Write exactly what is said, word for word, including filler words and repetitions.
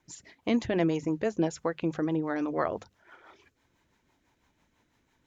into an amazing business working from anywhere in the world.